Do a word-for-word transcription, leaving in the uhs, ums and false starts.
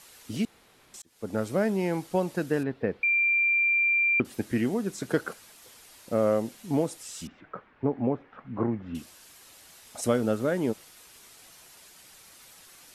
есть под названием Понте деле Тетте. Собственно, переводится как э, мост сисек, ну, мост груди. Свое название